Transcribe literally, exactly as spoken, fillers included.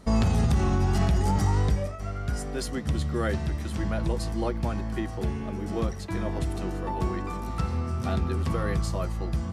This week was great because we met lots of like-minded people and we worked in a hospital for a whole week, and it was very insightful.